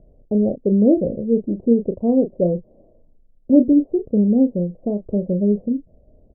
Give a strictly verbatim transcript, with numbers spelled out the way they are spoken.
and yet the murder, if you choose to call it so, would be simply a measure of self-preservation,